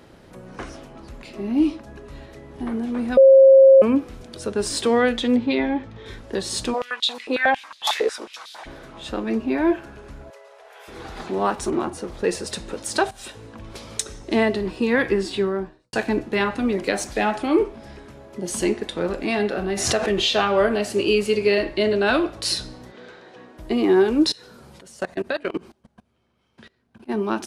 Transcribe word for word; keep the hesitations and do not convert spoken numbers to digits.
Okay, and then we have so there's storage in here. There's storage in here. Show you some shelving here. Lots and lots of places to put stuff. And in here is your second bathroom, your guest bathroom. The sink, a toilet, and a nice step-in shower. Nice and easy to get in and out. And the second bedroom. Again, lots